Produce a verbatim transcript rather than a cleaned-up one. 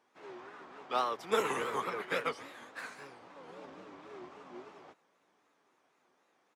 That's no.